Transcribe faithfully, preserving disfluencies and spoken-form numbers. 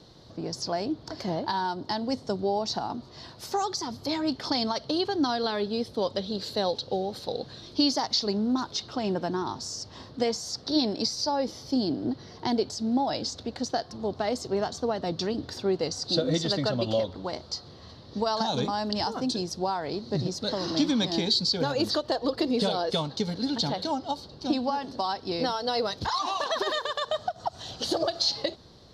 obviously. Okay. Um, and with the water, frogs are very clean. Like, even though, Larry, you thought that he felt awful, he's actually much cleaner than us. Their skin is so thin and it's moist because that, well, basically that's the way they drink, through their skin. So he just so they've got to be kept wet. Well, Carly, at the moment, I think he's worried, but he's probably... Give him a yeah. kiss and see what no, happens. No, he's got that look in his go, eyes. Go on, give it a little jump. Okay. Go on, off. Go he on. won't bite you. No, no, he won't. He's on my cheek.